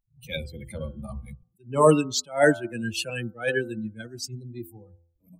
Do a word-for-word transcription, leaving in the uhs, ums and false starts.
Canada's going to come out and dominate. The Northern Stars are going to shine brighter than you've ever seen them before.